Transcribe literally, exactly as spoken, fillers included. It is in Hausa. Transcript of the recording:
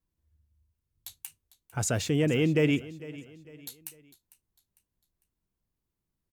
Hasashen yanayin dare.